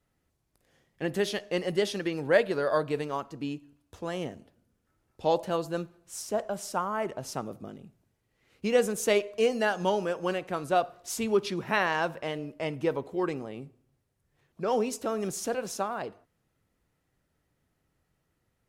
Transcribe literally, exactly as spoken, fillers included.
In addition, in addition to being regular, our giving ought to be planned. Paul tells them, set aside a sum of money. He doesn't say, in that moment when it comes up, see what you have and, and give accordingly. No, he's telling them, set it aside.